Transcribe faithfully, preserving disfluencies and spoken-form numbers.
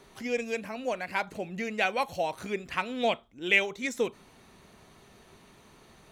คืนเงินทั้งหมดนะครับผมยืนยันว่าขอคืนทั้งหมดเร็วที่สุด